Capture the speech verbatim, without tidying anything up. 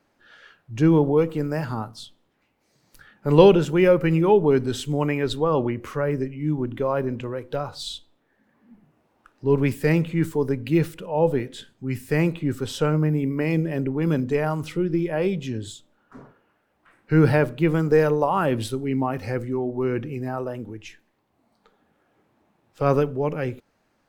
Do a work in their hearts. And Lord, as we open your word this morning as well, we pray that you would guide and direct us. Lord, we thank you for the gift of it. We thank you for so many men and women down through the ages who have given their lives that we might have your word in our language. Father, what a